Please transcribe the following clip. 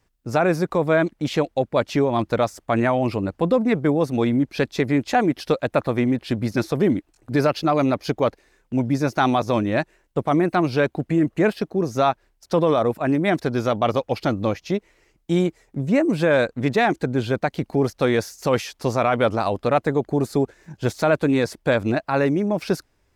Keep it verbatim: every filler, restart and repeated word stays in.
Zaryzykowałem i się opłaciło, mam teraz wspaniałą żonę. Podobnie było z moimi przedsięwzięciami, czy to etatowymi, czy biznesowymi. Gdy zaczynałem na przykład mój biznes na Amazonie, to pamiętam, że kupiłem pierwszy kurs za sto dolarów, a nie miałem wtedy za bardzo oszczędności. I wiem, że wiedziałem wtedy, że taki kurs to jest coś, co zarabia dla autora tego kursu, że wcale to nie jest pewne, ale mimo wszystko